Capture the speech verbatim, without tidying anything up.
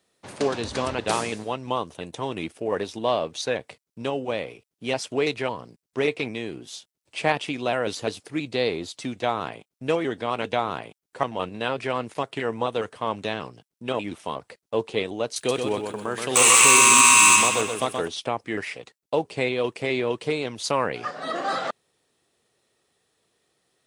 Ford is gonna die in one month and Tony Ford is lovesick. No way. Yes way John. Breaking news. Chachi Laras has three days to die. No you're gonna die. Come on now John, fuck your mother, calm down. No you fuck. Okay let's go to a commercial. Okay you motherfuckers stop your shit. Okay okay okay I'm sorry.